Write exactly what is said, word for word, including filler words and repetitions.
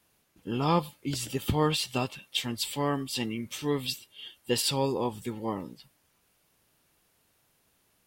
Love is the force that transforms and improves the soul of the world.